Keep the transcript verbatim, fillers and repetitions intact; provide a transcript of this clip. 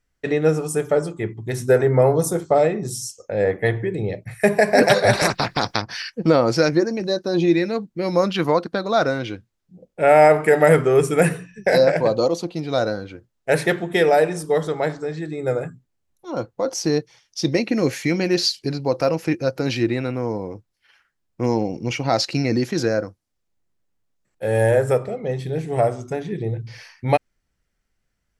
Caipirinas você faz o quê? Porque se der limão, você faz é, caipirinha. Não, se a vida me der tangerina, eu eu mando de volta e pego laranja. Ah, porque é mais doce, né? É, pô, adoro o suquinho de laranja. Acho que é porque lá eles gostam mais de tangerina, né? Ah, pode ser. Se bem que no filme eles, eles botaram fri- a tangerina no, no, no churrasquinho ali e fizeram. É, exatamente, né? Churrasco de tangerina.